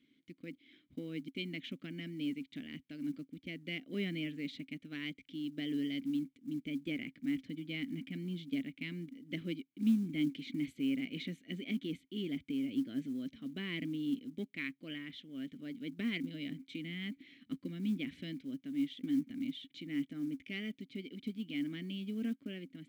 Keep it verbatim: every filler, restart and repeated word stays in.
hogy, hogy tényleg sokan nem nézik családtagnak a kutyát, de olyan érzéseket vált ki belőled, mint, mint egy gyerek, mert hogy ugye nekem nincs gyerekem, de hogy minden kis neszére, és ez, ez egész életére igaz volt. Ha bármi bokákolás volt, vagy, vagy bármi olyat csinált, akkor már mindjárt fönt voltam, és mentem, és csináltam, amit kellett, úgyhogy, úgyhogy igen, már négy órakor levittem a